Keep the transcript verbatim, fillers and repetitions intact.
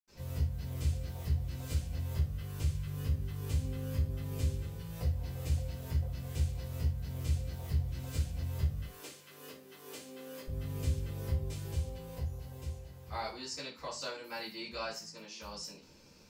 Alright, we're just going to cross over to Matty D, guys. He's going to show us an